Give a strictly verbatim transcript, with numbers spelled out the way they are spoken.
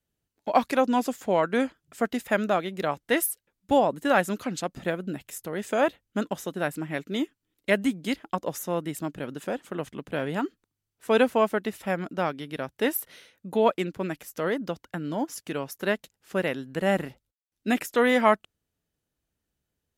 Og akkurat nå så får du førtifem dager gratis, både til deg som kanskje har prøvd Nextory før, men også til deg som er helt ny. Jeg digger at også de som har prøvd det før får lov til å prøve igjen. For å få førtifem dager gratis, gå inn på nextory punktum no skråstrek foreldrer. Nextory har